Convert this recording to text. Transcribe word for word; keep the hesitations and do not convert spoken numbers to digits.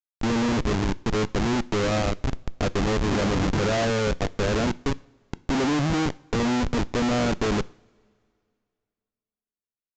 tienen el interés a, a tener la movilidad hacia adelante. Y lo mismo en el tema de los